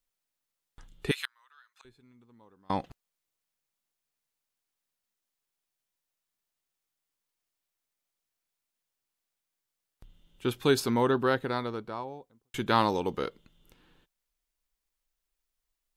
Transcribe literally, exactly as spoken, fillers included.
Take your motor and place it into the motor mount. Just place the motor bracket onto the dowel and push it down a little bit.